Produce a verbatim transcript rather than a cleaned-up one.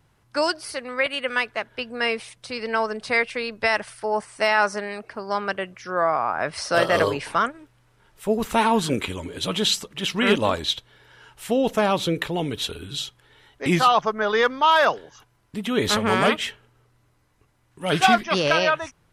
goods and ready to make that big move to the Northern Territory, about a four thousand kilometre drive, so Uh-oh. that'll be fun. four thousand kilometres? I just just realised. four thousand kilometres is... It's half a million miles. Did you hear someone, mm-hmm. Rach? Rach, no, just yeah.